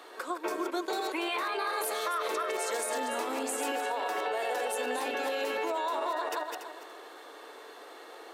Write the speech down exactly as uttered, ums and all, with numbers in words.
Cold but the piano's hot. It's just a noisy hall where there's a ninety-eight